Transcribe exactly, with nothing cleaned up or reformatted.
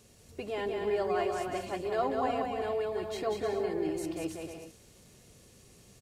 began to realize they had no way of knowing the children in these cases.